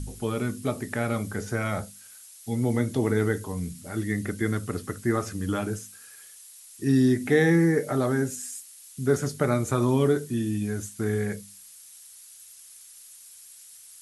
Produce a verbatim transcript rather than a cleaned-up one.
o poder platicar, aunque sea un momento breve, con alguien que tiene perspectivas similares y que a la vez desesperanzador y este